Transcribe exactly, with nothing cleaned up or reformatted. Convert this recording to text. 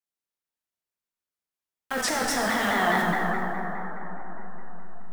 আচ্ছা আচ্ছা হ্যাঁ।